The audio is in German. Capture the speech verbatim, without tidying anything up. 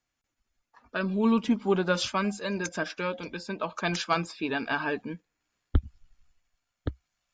Beim Holotyp wurde das Schwanzende zerstört und es sind auch keine Schwanzfedern erhalten.